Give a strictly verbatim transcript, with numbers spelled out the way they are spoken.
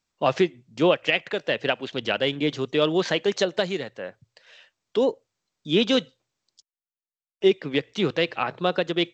और फिर जो अट्रैक्ट करता है फिर आप उसमें ज्यादा एंगेज होते हैं और वो साइकिल चलता ही रहता है। तो ये जो एक व्यक्ति होता है, एक आत्मा का जब एक